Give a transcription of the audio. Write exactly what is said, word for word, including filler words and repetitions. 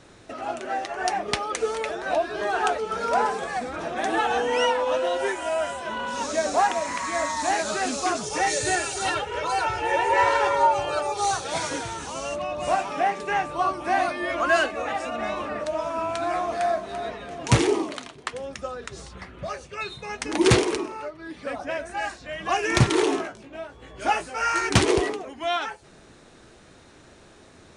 Başka ısmartın! Hadi! Ses ver!